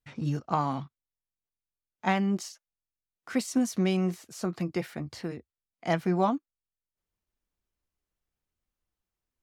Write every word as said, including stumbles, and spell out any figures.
you are. And Christmas means something different to everyone.